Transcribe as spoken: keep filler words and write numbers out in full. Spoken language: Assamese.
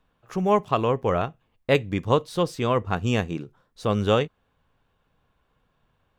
বাথৰুমৰ ফালৰ পৰা এক বীভৎস চিঞৰ ভাঁহি আহিল, সঞ্জয়!